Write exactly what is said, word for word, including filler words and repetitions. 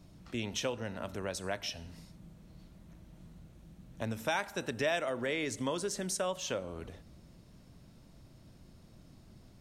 being children of the resurrection. And the fact that the dead are raised, Moses himself showed,